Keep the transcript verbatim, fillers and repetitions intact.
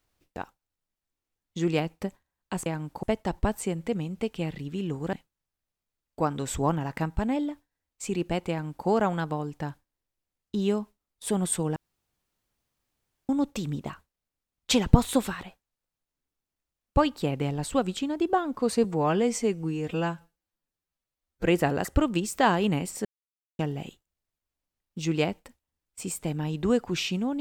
Juliette aspetta pazientemente che arrivi l'ora. Quando suona la campanella, si ripete ancora una volta: io sono sola. Sono timida. Ce la posso fare. Poi chiede alla sua vicina di banco se vuole seguirla. Presa alla sprovvista, Inès dice a lei. Juliette sistema i due cuscinoni